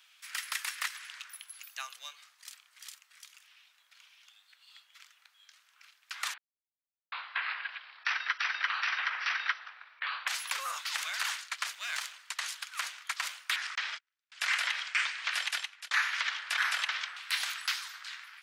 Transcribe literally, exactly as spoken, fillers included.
Downed one. Where? Where?